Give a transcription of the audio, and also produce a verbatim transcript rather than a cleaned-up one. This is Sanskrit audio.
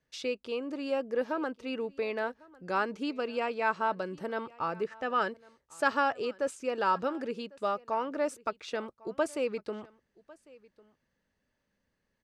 शे केन्द्रीय गृहमन्त्रिरूपेण गान्धीवर्यायाः बन्धनम् आदिष्टवान्, सः एतस्य लाभं गृहीत्वा काङ्ग्रेस् पक्षम् उपसेवितुम्